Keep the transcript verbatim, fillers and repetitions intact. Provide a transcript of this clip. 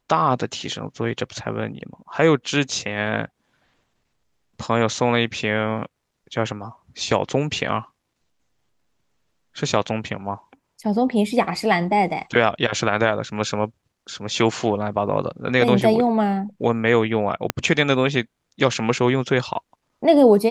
大的提升，所以这不才问你吗？还有之前朋友送了一瓶叫什么小棕瓶儿，是小棕瓶吗？小棕瓶是雅诗兰黛的，对啊，雅诗兰黛的什么什么什么修复乱七八糟的那个那你在东西我用吗？我没有用啊，我不确定那东西要什么时候用最好。那个我建